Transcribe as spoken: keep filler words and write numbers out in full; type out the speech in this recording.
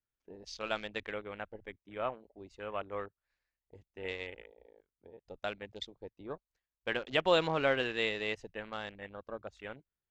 eh, solamente creo que una perspectiva, un juicio de valor este, eh, totalmente subjetivo. Pero ya podemos hablar de, de- de ese tema en, en otra ocasión.